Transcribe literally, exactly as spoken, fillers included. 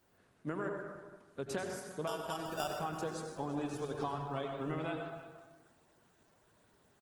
Remember, a text without context, out of context only leaves us with a con, right? Remember that?